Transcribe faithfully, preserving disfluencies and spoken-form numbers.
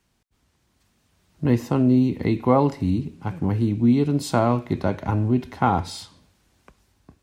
Wnaethon ni ei gweld hi ac mae hi wir yn sâl gydag annwyd cas.